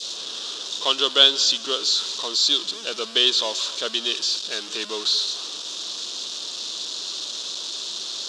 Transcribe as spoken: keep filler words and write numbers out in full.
Contraband cigarettes concealed at the base of cabinets and tables.